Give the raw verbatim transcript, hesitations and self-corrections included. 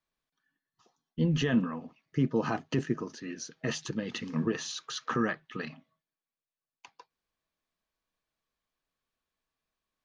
In general, people have difficulties estimating risks correctly.